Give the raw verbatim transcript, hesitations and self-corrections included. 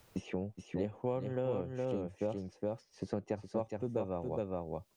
Les Hohenlohe-Steinfürst se sont terres peu bavarois.